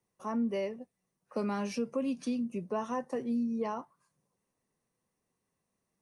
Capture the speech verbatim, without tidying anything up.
Ramdev comme un jeu politique du Bharatiya